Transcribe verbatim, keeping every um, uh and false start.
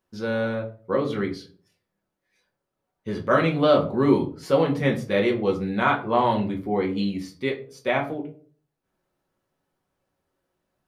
his uh, rosaries. His burning love grew so intense that it was not long before he sti- staffled